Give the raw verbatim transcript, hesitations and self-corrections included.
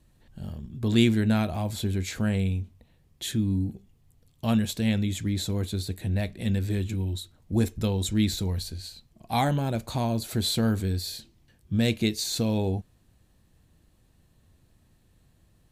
Um, believe it or not, officers are trained to understand these resources, to connect individuals with those resources. Our amount of calls for service make it so